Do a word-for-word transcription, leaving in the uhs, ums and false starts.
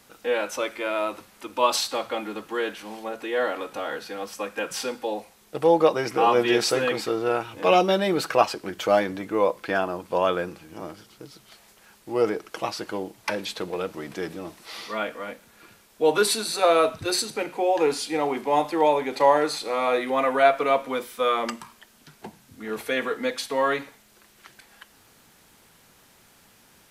Yeah, it's like uh, the, the bus stuck under the bridge. We'll let the air out of the tires. You know, it's like that simple. They've all got these little idiosyncrasies, yeah. yeah. But I mean, he was classically trained. He grew up piano, violin. You know, it's, it's really classical edge to whatever he did. You know. Right, right. Well, this is uh, this has been cool. There's, you know, we've gone through all the guitars. Uh, you want to wrap it up with um, your favorite Mick story?